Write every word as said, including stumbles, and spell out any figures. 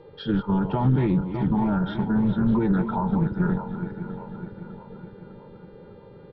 纸盒装备提供了十分珍贵的考古资料。